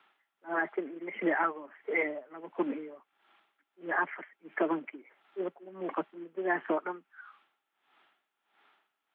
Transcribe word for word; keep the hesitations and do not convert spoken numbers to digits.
labaatan iyo lixdii agost ee laba kun iyo iyo afar iyo tobankii sida kuma muuqato muddadaas oo dhan